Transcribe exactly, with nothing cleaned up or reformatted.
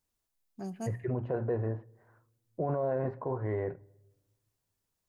Ujú. Es que muchas veces uno debe escoger